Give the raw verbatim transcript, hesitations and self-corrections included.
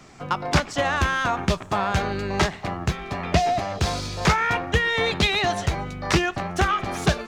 I punch out for fun.